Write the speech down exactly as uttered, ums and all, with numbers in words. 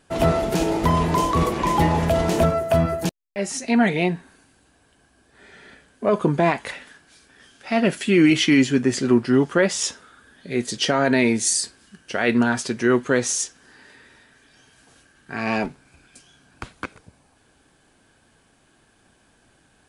It's Emma again. Welcome back. I've had a few issues with this little drill press. It's a Chinese Trademaster drill press. Um,